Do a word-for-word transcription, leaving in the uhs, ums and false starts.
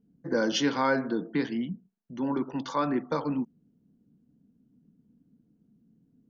à Gérald Péri, dont le contrat n'est pas renouvelé.